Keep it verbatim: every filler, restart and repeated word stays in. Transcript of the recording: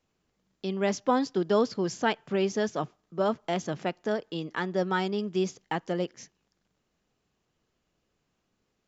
in response to those who cite praises of birth as a factor in undermining these athletes